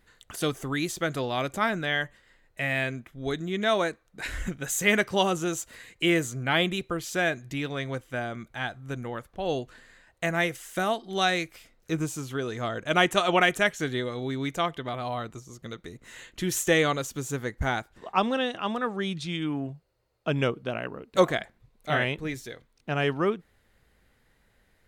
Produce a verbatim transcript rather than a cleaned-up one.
So three spent a lot of time there, and wouldn't you know it, the Santa Clauses is ninety percent dealing with them at the North Pole. And I felt like this is really hard. And I t- when I texted you, we, we talked about how hard this is going to be to stay on a specific path. I'm going to I'm going to read you a note that I wrote down. Okay. All, All right. right. Please do. And I wrote